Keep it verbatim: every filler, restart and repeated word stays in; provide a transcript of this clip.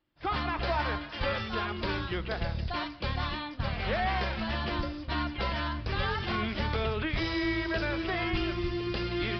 Come on, buddy. Good time when you're there. Yeah. Do you believe in the things you